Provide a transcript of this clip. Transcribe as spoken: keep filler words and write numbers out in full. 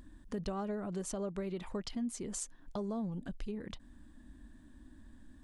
The daughter of the celebrated Hortensius alone appeared.